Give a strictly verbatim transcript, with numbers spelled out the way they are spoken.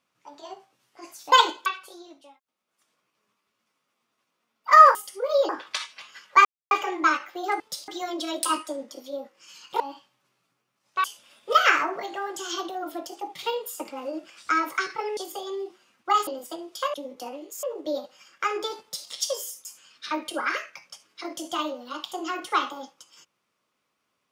Thank you. That's right. Back to you, Joe. Oh, sweet. Welcome back. We hope you enjoyed that interview. Uh, but now we're going to head over to the principal of Apple, which is in Westminster, students and beer, and it teaches how to act, how to direct, and how to edit.